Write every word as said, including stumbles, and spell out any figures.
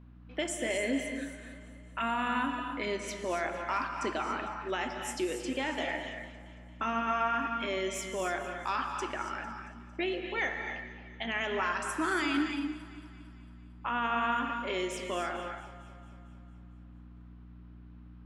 This is A is for octagon. Let's do it together. A is for octagon. Great work. And our last line, A is for